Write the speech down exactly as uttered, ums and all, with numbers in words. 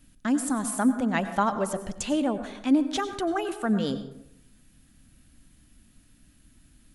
I saw something I thought was a potato, and it jumped away from me.